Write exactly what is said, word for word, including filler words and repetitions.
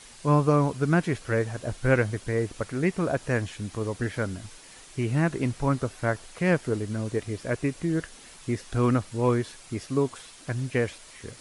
Although the magistrate had apparently paid but little attention to the prisoner, he had in point of fact carefully noted his attitude, his tone of voice, his looks and gestures.